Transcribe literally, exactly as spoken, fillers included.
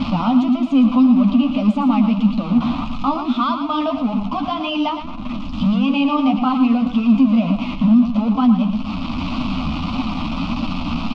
ರಾಜ್ ಜೊತೆ ಸೇರ್ಕೊಂಡು ಒಟ್ಟಿಗೆ ಕೆಲಸ ಮಾಡ್ಬೇಕಿತ್ತು. ಅವನ್ ಹಾಗೆ ಮಾಡೋಕ್ ಒಪ್ಕೋತಾನೆ ಇಲ್ಲ. ಏನೇನೋ ನೆಪ ಹೇಳೋದ್ ಕೇಳ್ತಿದ್ರೆ ನಮ್ ಕೋಪ ನೆತ್